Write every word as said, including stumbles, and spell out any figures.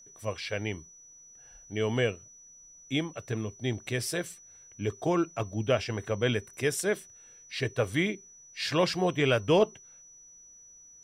כבר שנים. אני אומר, אם אתם נותנים כסף, לכל אגודה שמקבלת כסף, שתביא שלוש מאות ילדות